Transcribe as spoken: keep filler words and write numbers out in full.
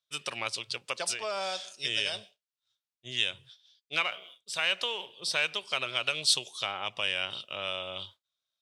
itu termasuk cepet, cepet sih. Cepet gitu iya. kan. Iya. Nggak, saya tuh saya tuh kadang-kadang suka apa ya uh,